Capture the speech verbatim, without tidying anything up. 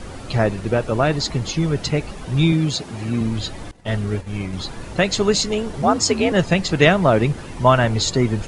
about the latest consumer tech news, views and reviews. Thanks for listening once again, and thanks for downloading. My name is Stephen